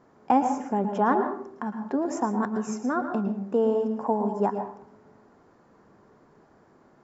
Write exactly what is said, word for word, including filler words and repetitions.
S. Rajan, Abdul Samad Ismail, and Tay Koh Yat.